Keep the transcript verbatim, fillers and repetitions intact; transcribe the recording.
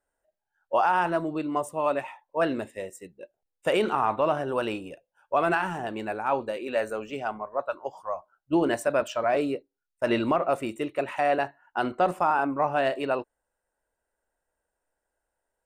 وأعلم بالمصالح والمفاسد، فإن أعضلها الولي ومنعها من العودة إلى زوجها مرة أخرى دون سبب شرعي، فللمرأة في تلك الحالة أن ترفع أمرها إلى